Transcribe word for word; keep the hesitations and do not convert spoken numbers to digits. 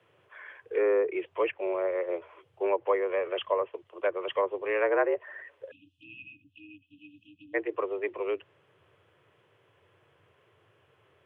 uh, e depois com, uh, com o apoio da, da Escola, portanto, da Escola Superior Agrária, e produzir produtos